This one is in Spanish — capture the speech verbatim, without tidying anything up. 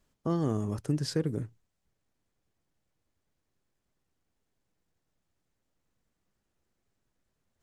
Ah, bastante cerca.